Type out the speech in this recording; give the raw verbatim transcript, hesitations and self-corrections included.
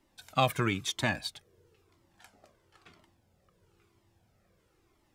after each test.